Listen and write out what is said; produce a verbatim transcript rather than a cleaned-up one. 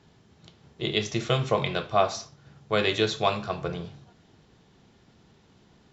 it is different from in the past where they just one company